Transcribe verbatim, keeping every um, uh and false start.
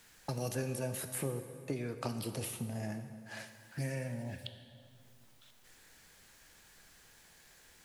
あ、もう全然普通っていう感じですね。ええ